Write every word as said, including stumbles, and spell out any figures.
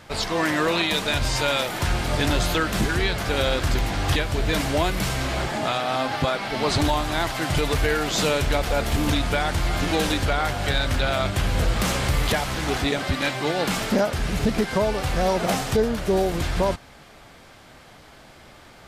Scoring early in this, uh, in this third period uh, to get within one, uh, but it wasn't long after until the Bears uh, got that two lead back, two goal lead back, and uh, captain with the empty net goal. Yeah, I think you called it, Cal. That third goal was probably